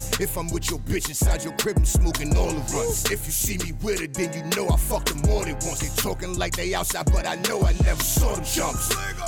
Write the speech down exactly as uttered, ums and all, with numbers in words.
If I'm with your bitch inside your crib, I'm smoking all of us. If you see me with her, then you know I fucked them more than once. They talking like they outside, but I know I never saw them jumps.